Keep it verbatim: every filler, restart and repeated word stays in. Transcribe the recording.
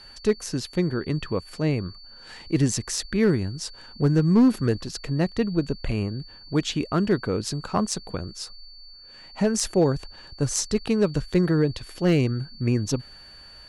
sticks his finger into a flame. It is experience when the movement is connected with the pain which he undergoes in consequence. Henceforth, the sticking of the finger into flame means a